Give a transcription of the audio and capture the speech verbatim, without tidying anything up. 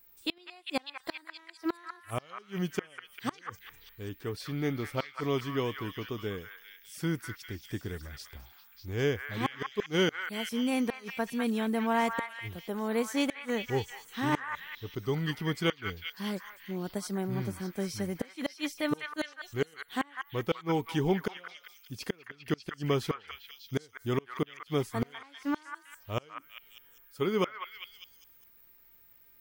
ゆみです。よろしくお願いします。はい、ゆみちゃん。はい。えー、今日新年度最初の授業ということで、スーツ着てきてくれました。ねえ、ありがとうね。いや、新年度一発目に呼んでもらえて、とても嬉しいです。お、はい。やっぱりどんげ気持ちないね。はい。もう私も山本さんと一緒でドキドキしてます。ね。はい。またあの、基本から一から勉強していきましょう。ね。よろしくお願いしますね。お願いします。はい。それでは、